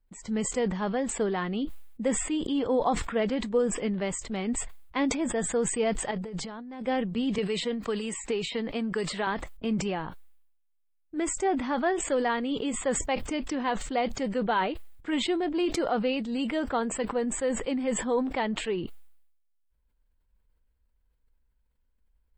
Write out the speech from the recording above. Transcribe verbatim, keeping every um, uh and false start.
Mister Dhaval Solani, the C E O of Creditbulls Investments, and his associates at the Jamnagar B Division Police Station in Gujarat, India. Mister Dhaval Solani is suspected to have fled to Dubai, presumably to evade legal consequences in his home country.